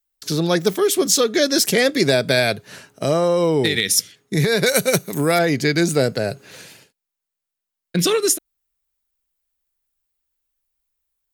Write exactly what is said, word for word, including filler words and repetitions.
Because I'm like, the first one's so good, this can't be that bad. Oh. It is. Yeah, right. It is that bad. And sort of the